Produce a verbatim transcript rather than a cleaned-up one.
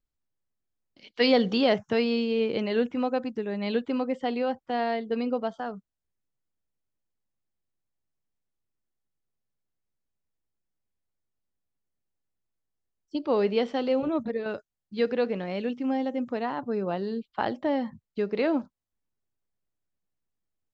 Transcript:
Estoy al día, estoy en el último capítulo, en el último que salió hasta el domingo pasado. Sí, pues hoy día sale uno, pero yo creo que no es el último de la temporada, pues igual falta, yo creo.